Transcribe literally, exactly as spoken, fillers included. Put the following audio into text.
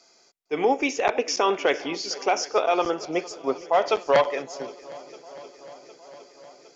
The movie's epic soundtrack uses classical elements mixed with parts of rock and synth.